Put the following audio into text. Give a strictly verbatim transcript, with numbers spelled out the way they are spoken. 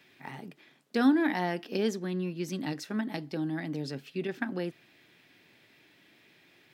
egg. Donor egg is when you're using eggs from an egg donor, and there's a few different ways.